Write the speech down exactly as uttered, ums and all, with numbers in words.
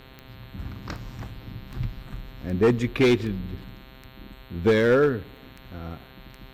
and educated there uh,